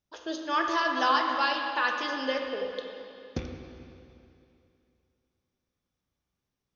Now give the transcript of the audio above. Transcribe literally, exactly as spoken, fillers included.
Dogs must not have large white patches in their coat.